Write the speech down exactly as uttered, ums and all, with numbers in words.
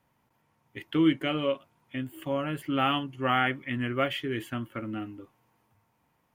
Está ubicado en Forest Lawn Drive en el Valle de San Fernando.